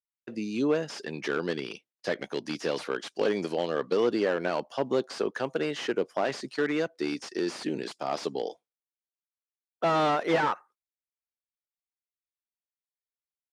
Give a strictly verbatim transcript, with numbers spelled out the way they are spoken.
The U S and Germany. Technical details for exploiting the vulnerability are now public, so companies should apply security updates as soon as possible. Uh, yeah.